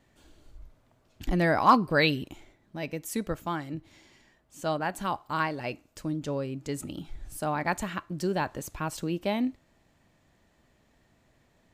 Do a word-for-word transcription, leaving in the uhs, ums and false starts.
And they're all great. Like, it's super fun. So that's how I like to enjoy Disney. So I got to ha- do that this past weekend.